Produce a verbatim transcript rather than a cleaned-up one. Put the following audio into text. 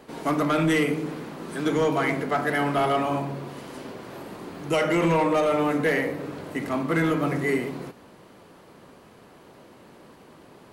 కొంతమంది ఎందుకో మా ఇంటి పక్కనే ఉండాలనో దగ్గరలో ఉండాలనో అంటే ఈ కంపెనీలో మనకి